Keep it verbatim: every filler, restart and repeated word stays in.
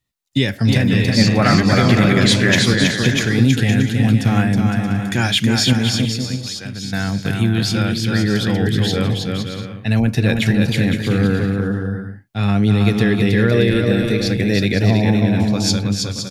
Yeah, from yeah, ten days. And what I'm like getting to experience the training camp one time. time. Gosh, Mason was like seven now, but he was uh, three years old or so. And I went to that training camp for, um, you know, get there a day early. Then it takes like a day to get home. And plus seven.